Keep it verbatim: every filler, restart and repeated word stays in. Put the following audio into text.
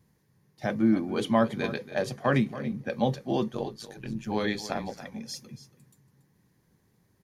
Taboo was marketed as a party game that multiple adults could enjoy simultaneously.